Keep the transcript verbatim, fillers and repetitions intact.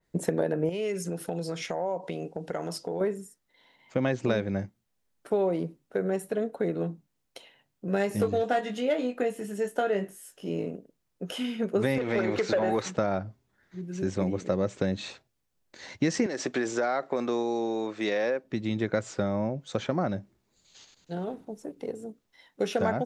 fim de semana mesmo, fomos no shopping comprar umas coisas. Foi mais E leve, né? foi, foi mais tranquilo. Mas tô com Entendi. vontade de ir aí conhecer esses restaurantes que, que você Vem, vem, foi, que vocês vão parece gostar. comidas Vocês vão gostar incríveis. bastante. E assim, né? Se precisar, quando vier pedir indicação, só chamar, né? Não, com certeza. Vou chamar com Tá?